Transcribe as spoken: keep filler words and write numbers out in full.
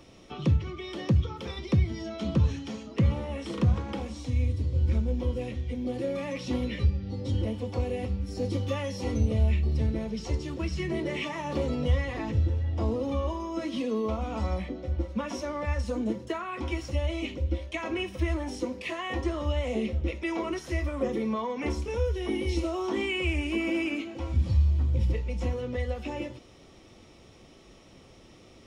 In my direction, so thankful for that, it's such a blessing, yeah. Turn every situation into heaven, yeah. Oh, you are my sunrise on the darkest day. Got me feeling some kind of way. Make me wanna savor every moment slowly, slowly. You fit me, tailor-made, love how you